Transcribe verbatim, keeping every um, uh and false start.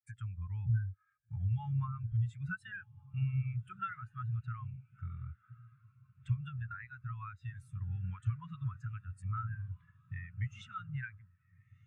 싶을 정도로 네. 어마어마한 분이시고 사실 음, 좀 전에 말씀하신 것처럼 그 점점 이제 나이가 들어가실수록 뭐 젊어서도 마찬가지였지만 네. 네, 뮤지션이라기